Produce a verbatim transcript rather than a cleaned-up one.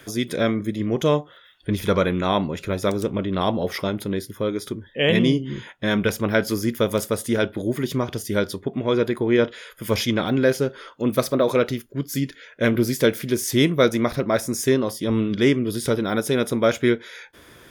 sieht, ähm, wie die Mutter, bin ich wieder bei dem Namen, ich kann euch sagen, wir sollten mal die Namen aufschreiben zur nächsten Folge, es tut Annie, Annie ähm, dass man halt so sieht, was, was die halt beruflich macht, dass die halt so Puppenhäuser dekoriert für verschiedene Anlässe und was man da auch relativ gut sieht, ähm, du siehst halt viele Szenen, weil sie macht halt meistens Szenen aus ihrem Leben, du siehst halt in einer Szene zum Beispiel,